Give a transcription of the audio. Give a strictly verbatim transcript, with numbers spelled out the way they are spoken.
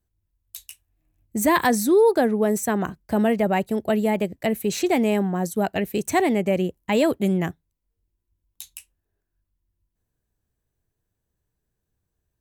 Za a zuga ruwan sama kamar da bakin ƙwarya daga ƙarfe shida na yamma zuwa ƙarfe tara na dare a yau ɗin nan.